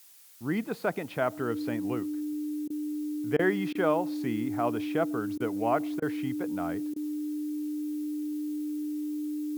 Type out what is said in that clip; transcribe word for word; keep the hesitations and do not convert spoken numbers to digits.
Read the second chapter of Saint Luke. There ye shall see how the shepherds that watch their sheep at night